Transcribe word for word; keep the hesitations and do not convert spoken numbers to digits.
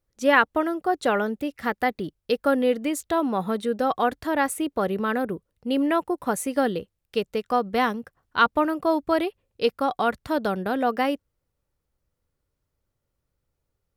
ଯେ ଆପଣଙ୍କ ଚଳନ୍ତି ଖାତାଟି ଏକ ନିର୍ଦ୍ଦିଷ୍ଟ ମହଜୁଦ ଅର୍ଥରାଶି ପରିମାଣରୁ ନିମ୍ନକୁ ଖସିଗଲେ, କେତେକ ବ୍ୟାଙ୍କ୍ ଆପଣଙ୍କ ଉପରେ ଏକ ଅର୍ଥଦଣ୍ଡ ଲଗାଇ ।